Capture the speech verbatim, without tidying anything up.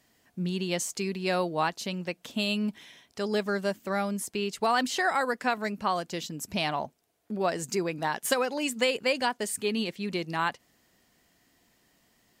media studio watching the king deliver the throne speech. Well, I'm sure our recovering politicians panel was doing that. So at least they, they got the skinny if you did not.